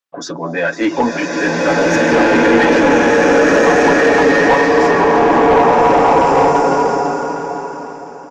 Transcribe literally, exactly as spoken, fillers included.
au secondaire. Et comme tu disais tout à l'heure, c'est